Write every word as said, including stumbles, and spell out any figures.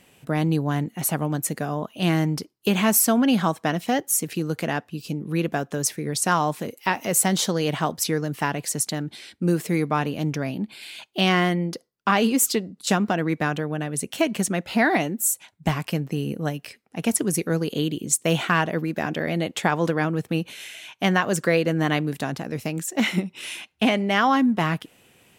brand new one uh, several months ago. And it has so many health benefits. If you look it up, you can read about those for yourself. It, uh, essentially, it helps your lymphatic system move through your body and drain. And I used to jump on a rebounder when I was a kid because my parents back in the like, I guess it was the early eighties, they had a rebounder and it traveled around with me and that was great. And then I moved on to other things. And now I'm back